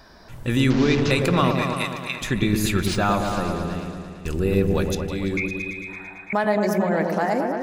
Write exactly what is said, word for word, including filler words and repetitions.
If you would take a moment and introduce yourself, say your name, you live, what you do. My name is Moira Clay.